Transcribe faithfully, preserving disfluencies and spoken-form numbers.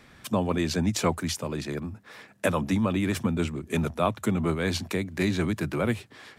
dan wanneer ze niet zou kristalliseren. En op die manier is men dus inderdaad kunnen bewijzen, kijk, deze witte dwerg